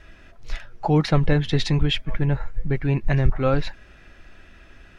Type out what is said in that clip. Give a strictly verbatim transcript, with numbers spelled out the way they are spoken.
Codes sometimes distinguish between a between an employee's